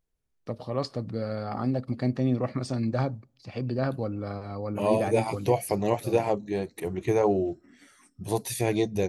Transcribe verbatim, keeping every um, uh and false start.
طب خلاص، طب آه، عندك مكان تاني نروح مثلا دهب؟ تحب دهب ولا ولا بعيد اه عليك دهب ولا ايه تحفة، انا رحت بالظبط ولا؟ دهب ج- قبل كده وانبسطت فيها جدا.